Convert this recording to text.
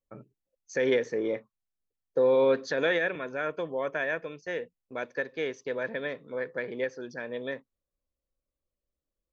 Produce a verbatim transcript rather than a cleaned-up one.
सही है सही है। तो चलो यार, मजा तो बहुत आया तुमसे बात करके इसके बारे में, पहेलियां सुलझाने में।